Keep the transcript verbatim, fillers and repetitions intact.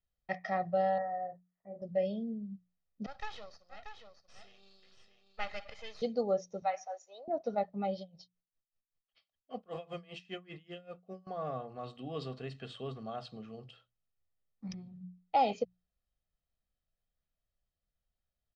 acaba sendo bem vantajoso, né? Mas aí precisa de duas. Tu vai sozinho ou tu vai com mais gente? Não, provavelmente eu iria com uma, umas duas ou três pessoas no máximo junto. Hum. É, esse